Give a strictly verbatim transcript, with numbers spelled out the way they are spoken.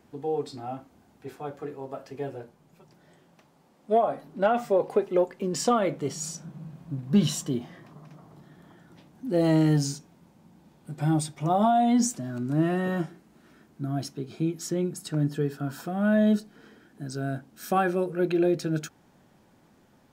the boards now before I put it all back together. Right, now for a quick look inside this beastie. There's the power supplies down there, nice big heat sinks, two and three five fives. There's a five volt regulator and a